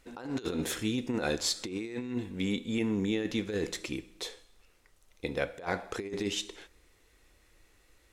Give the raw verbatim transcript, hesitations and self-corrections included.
anderen Frieden als den, wie ihn mir die Welt gibt. In der Bergpredigt